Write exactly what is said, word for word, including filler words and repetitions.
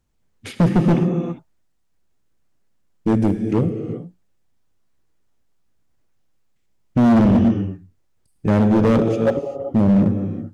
Nedir o? Hmm. Yani bu da şey yapmam mı?